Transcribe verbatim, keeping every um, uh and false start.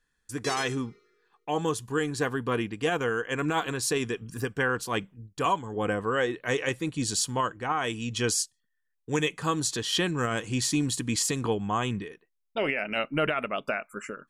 the guy who almost brings everybody together. And I'm not going to say that, that Barrett's like dumb or whatever. I, I, I think he's a smart guy. He just, when it comes to Shinra, he seems to be single-minded. Oh yeah, no, no doubt about that for sure.